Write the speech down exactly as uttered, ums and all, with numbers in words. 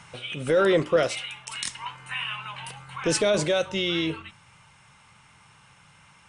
Very impressed. This guy's got the